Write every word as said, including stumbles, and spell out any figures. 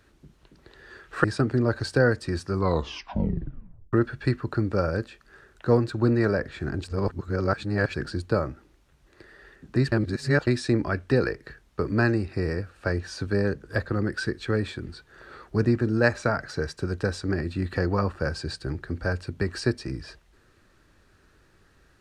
Something like austerity is the last. A group of people converge, go on to win the election, and the election is done. These aims seem idyllic, but many here face severe economic situations, with even less access to the decimated U K welfare system compared to big cities.